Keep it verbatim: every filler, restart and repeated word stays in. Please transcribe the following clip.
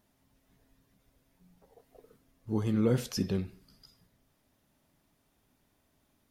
Wohin läuft sie denn?